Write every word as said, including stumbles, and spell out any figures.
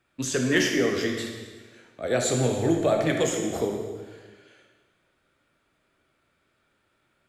On sem nešiel žiť a ja som ho hlupák neposlúchol.